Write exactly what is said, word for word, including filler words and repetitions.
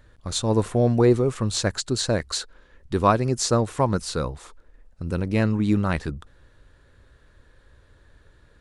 I saw the form waver from sex to sex, dividing itself from itself, and then again reunited.